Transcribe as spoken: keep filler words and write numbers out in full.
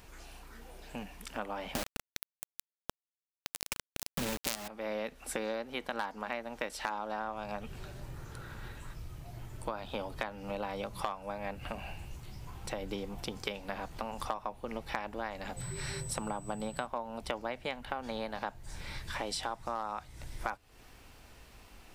อร่อยนี่แกไปซื้อที่ตลาดมาให้ตั้งแต่เช้าแล้วว่างั้นกว่าหิวกันเวลายกของว่างั้นใจดีจริงๆนะครับต้องขอขอบคุณลูกค้าด้วยนะครับสำหรับวันนี้ก็คงจบไว้เพียงเท่านี้นะครับใครชอบก็ฝาก